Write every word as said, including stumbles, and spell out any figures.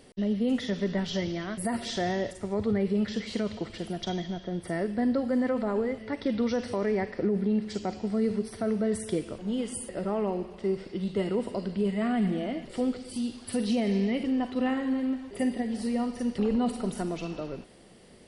Największe wydarzenia zawsze z powodu największych środków przeznaczanych na ten cel będą generowały takie duże twory jak Lublin w przypadku województwa lubelskiego. Nie jest rolą tych liderów odbieranie funkcji codziennych naturalnym, centralizującym jednostkom samorządowym.